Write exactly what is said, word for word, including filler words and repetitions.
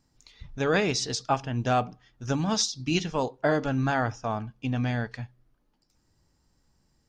The race is often dubbed the most beautiful urban marathon in America.